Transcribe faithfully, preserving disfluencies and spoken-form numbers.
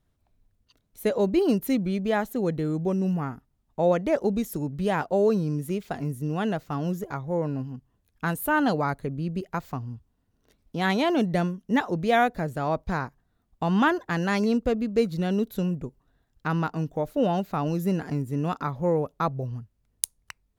Sɛ obi nti biribi ase wɔ dawurubɔ no mu a, ɔwɔ dɛ obi sɛ obi a ɔwɔ nyimdzee fa nzinwa na fahodzi ahorow no ho ansa na wɔaka biribi afa ho. Yɛanyɛ no dɛm na obiara ka dza ɔpɛ a, ɔman anaa nyimpa bi begyina no tum do ama nkorɔfo wɔn fahodzi na nzinwa ahorow abɔ hɔn.